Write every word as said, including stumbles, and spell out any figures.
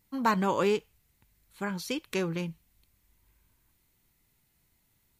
Bà nội! Francis kêu lên.